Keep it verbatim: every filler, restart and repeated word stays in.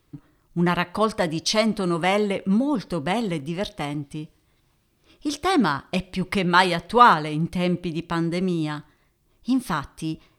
una raccolta di cento novelle molto belle e divertenti. Il tema è più che mai attuale in tempi di pandemia. Infatti,